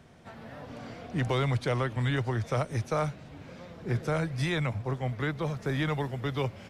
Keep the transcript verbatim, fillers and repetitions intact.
y podemos charlar con ellos porque está, está, está lleno por completo, está lleno por completo